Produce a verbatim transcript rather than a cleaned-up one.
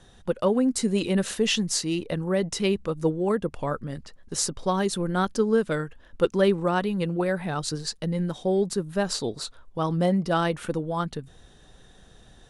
But owing to the inefficiency and red tape of the War Department, the supplies were not delivered, but lay rotting in warehouses and in the holds of vessels, while men died for the want of